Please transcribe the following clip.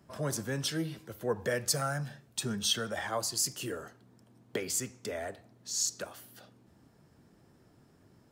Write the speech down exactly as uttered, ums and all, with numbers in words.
Points of entry before bedtime to ensure the house is secure. Basic dad stuff.